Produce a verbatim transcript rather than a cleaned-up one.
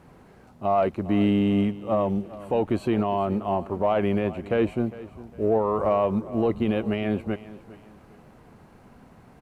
Uh, it could be um, focusing on, on providing education or um, looking at management